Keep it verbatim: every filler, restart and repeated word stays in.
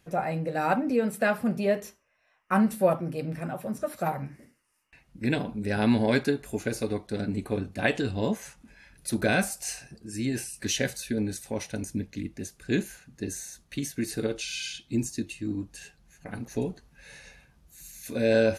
eingeladen, die uns da fundiert Antworten geben kann auf unsere Fragen. Genau, wir haben heute Professor Doktor Nicole Deitelhoff zu Gast. Sie ist geschäftsführendes Vorstandsmitglied des P R I F, des Peace Research Institute Frankfurt. Äh,